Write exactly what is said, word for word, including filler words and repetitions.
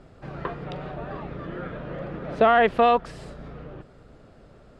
Sorry, folks.